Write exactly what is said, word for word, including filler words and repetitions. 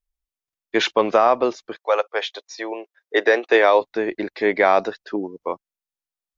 Responsabels per quella prestaziun ei denter auter il cregader Turbo.